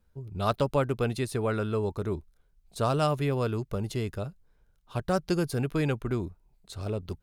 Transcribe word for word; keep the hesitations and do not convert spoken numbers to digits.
నాతోపాటు పనిచేసేవాళ్ళల్లో ఒకరు చాలా అవయవాలు పనిచేయక హఠాత్తుగా చనిపోయినప్పుడు చాలా దుఃఖ